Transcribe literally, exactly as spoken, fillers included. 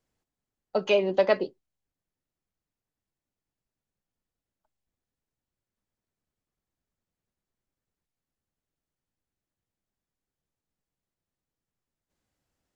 Ok, te toca a ti.